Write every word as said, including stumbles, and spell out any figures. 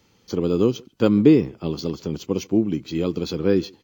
treballadors, també els dels transports públics i altres serveis